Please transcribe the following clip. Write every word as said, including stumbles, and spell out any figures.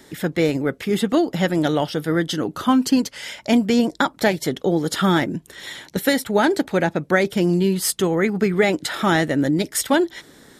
for being reputable, having a lot of original content and being updated all the time. The first one to put up a breaking news story will be ranked higher than the next one.